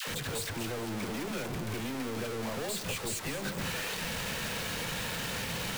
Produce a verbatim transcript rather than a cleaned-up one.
Как раз недавно интервью, в Берлине ударил мороз, пошел снег.